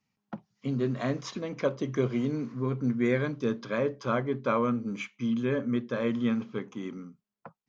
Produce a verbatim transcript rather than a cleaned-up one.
In den einzelnen Kategorien wurden während der drei Tage dauernden Spiele Medaillen vergeben.